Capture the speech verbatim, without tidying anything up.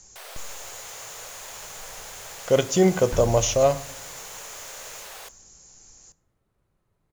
картинка тамаша